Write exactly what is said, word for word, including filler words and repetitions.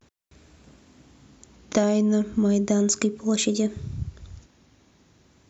тайна майданской площади